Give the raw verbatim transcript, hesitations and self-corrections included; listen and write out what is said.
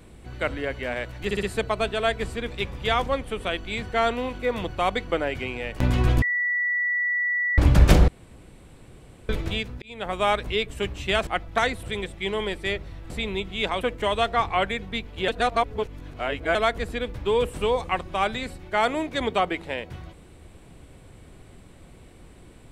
कर लिया गया है, जिससे पता चला कि सिर्फ इक्यावन सोसाइटीज कानून के मुताबिक बनाई गई हैं। की तीन हजार एक सौ छियासठ अट्ठाईस स्विंग स्कीमों में से किसी निजी हाउस चौदह का ऑडिट भी किया जाता है कि सिर्फ दो सौ अड़तालीस कानून के मुताबिक हैं।